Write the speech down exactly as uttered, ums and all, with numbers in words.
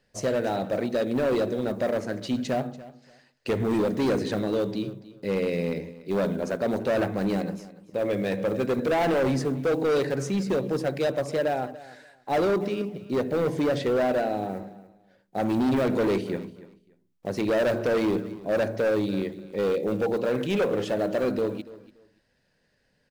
pasear a la perrita de mi novia. Tengo una perra salchicha que es muy divertida, se llama Doti, eh, y bueno, la sacamos todas las mañanas. Me, me desperté temprano, hice un poco de ejercicio, después saqué a pasear a, a Doti y después me fui a llevar a, a mi niño al colegio. Así que ahora estoy, ahora estoy eh, un poco tranquilo, pero ya a la tarde tengo que ir